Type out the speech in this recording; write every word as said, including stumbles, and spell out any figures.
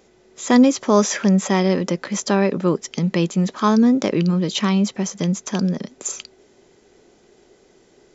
Sunday's polls coincided with the historic vote in Beijing's parliament that removed the Chinese president's term limits.